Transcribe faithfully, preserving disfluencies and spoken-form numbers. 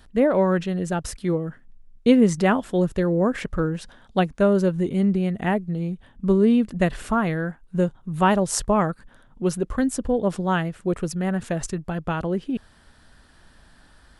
Their origin is obscure. It is doubtful if their worshippers, like those of the Indian Agni, believed that fire, the vital spark, was the principle of life which was manifested by bodily heat.